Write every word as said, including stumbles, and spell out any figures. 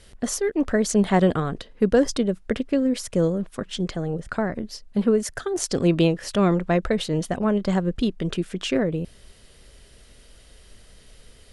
A certain person had an aunt who boasted of particular skill in fortune-telling with cards, and who was constantly being stormed by persons that wanted to have a peep into futurity.